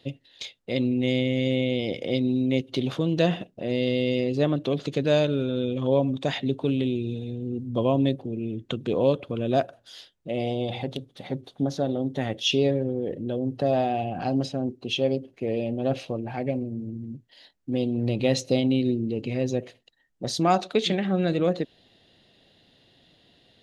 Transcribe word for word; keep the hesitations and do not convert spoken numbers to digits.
ان ان التليفون ده آه، زي ما انت قلت كده، ال- هو متاح لكل البرامج والتطبيقات ولا لا. آه، حتة حتة مثلا لو انت هتشير، لو انت عايز مثلا تشارك آه، ملف ولا حاجة من من جهاز تاني لجهازك. بس ما اعتقدش ان احنا قلنا دلوقتي